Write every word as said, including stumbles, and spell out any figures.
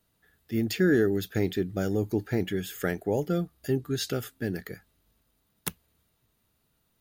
The interior was painted by local painters Frank Waldo and Gustav Benecke.